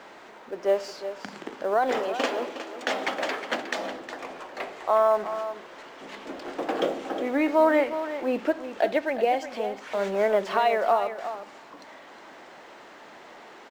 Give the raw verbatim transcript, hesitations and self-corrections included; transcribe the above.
with this, the running issue. Um, we reloaded, we put a different gas tank on here, and it's higher up.